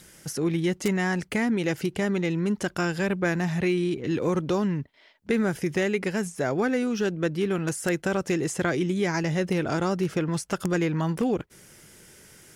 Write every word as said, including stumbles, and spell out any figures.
مسؤوليتنا الكاملة في كامل المنطقة غرب نهر الأردن بما في ذلك غزة، ولا يوجد بديل للسيطرة الإسرائيلية على هذه الأراضي في المستقبل المنظور.